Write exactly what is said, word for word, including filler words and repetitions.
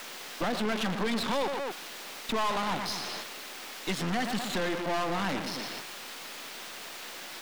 Resurrection brings hope to our lives. It's necessary for our lives.